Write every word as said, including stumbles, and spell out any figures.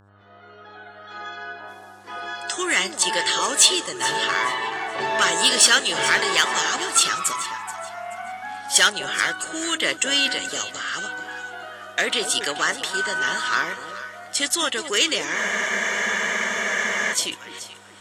突然几个淘气的男孩把一个小女孩的洋娃娃抢走，小女孩哭着追着要娃娃，而这几个顽皮的男孩却做着鬼脸儿去。